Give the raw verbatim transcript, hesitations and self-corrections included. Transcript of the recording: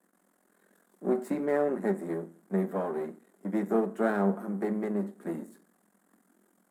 Wyt ti mewn heddiw neu fory i fi ddod draw am bum munud, plis?